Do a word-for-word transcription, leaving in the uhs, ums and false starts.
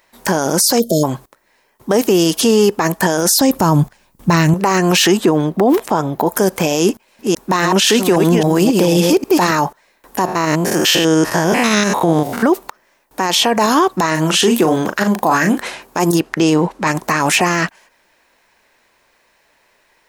thở xoay vòng. Bởi vì khi bạn thở xoay vòng, bạn đang sử dụng bốn phần của cơ thể. Bạn sử dụng mũi để hít vào và bạn thực sự thở ra cùng một lúc. Và sau đó bạn sử dụng âm quản và nhịp điệu bạn tạo ra.